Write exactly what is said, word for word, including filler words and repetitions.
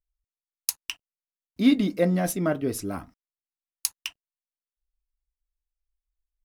Idi en nyasi mar Jo-Islam.